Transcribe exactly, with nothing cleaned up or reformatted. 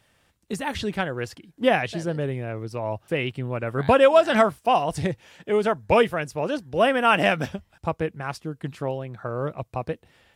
is actually kind of risky. Yeah, she's that admitting is. that it was all fake and whatever, right. but it wasn't yeah. her fault. It was her boyfriend's fault. Just blame it on him. Puppet master controlling her, a puppet.